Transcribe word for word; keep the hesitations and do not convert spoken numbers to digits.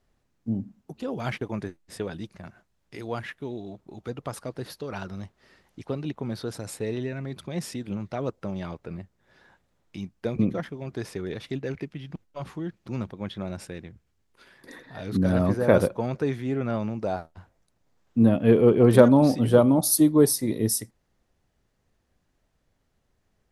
Hum. O que eu acho que aconteceu ali, cara, eu acho que o, o Pedro Pascal tá estourado, né? E quando ele começou essa série, ele era meio desconhecido, ele não tava tão em alta, né? Então, o que que eu Hum. acho que aconteceu? Eu acho que ele deve ter pedido uma fortuna pra continuar na série. Aí os caras Não, fizeram as cara. contas e viram, não, não dá. Não, eu, eu Porque já não é não, já possível. não sigo esse, esse